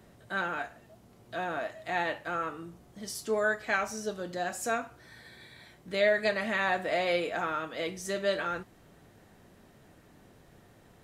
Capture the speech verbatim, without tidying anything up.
uh, uh, at um, Historic Houses of Odessa. They're going to have a um, exhibit on